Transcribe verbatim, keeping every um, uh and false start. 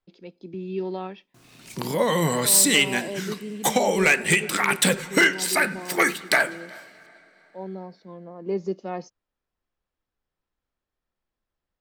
Ekmek gibi yiyorlar. Rosinen, Sonra e, dediğin gibi yiyorlar. Ekmeğin Kohlenhydrate, içerisinde yağ var. Hülsenfrüchte. E, ondan sonra lezzet versin